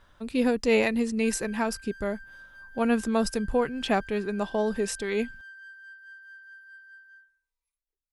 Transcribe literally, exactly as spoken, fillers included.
Don Quixote and his niece and housekeeper, one of the most important chapters in the whole history.